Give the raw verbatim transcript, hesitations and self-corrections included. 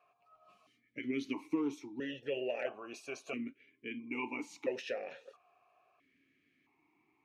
It was the first regional library system in Nova Scotia.